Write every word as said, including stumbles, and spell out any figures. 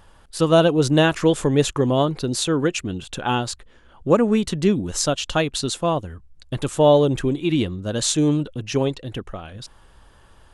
so that it was natural for Miss Grammont and Sir Richmond to ask, "What are we to do with such types as father?" and to fall into an idiom that assumed a joint enterprise.